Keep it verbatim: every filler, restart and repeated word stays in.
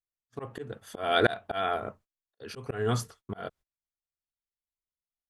فترة كده فلأ، شكرًا يا اسطى. ما